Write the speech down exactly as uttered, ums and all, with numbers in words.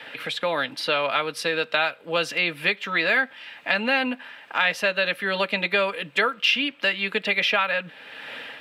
for scoring. So I would say that that was a victory there. And then I said that if you're looking to go dirt cheap, that you could take a shot at